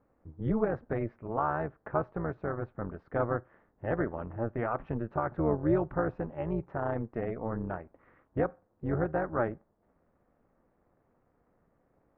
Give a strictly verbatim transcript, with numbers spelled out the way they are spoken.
U S-based live customer service from Discover. Everyone has the option to talk to a real person anytime, day or night. Yep, you heard that right.